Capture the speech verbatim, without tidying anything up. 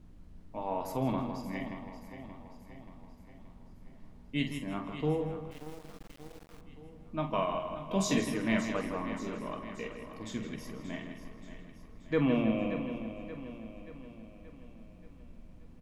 ああ、そうなんですね。いいですね。なんかと、なんか都市ですよね、やっぱりバンクーバーって。都市部ですよね。でも、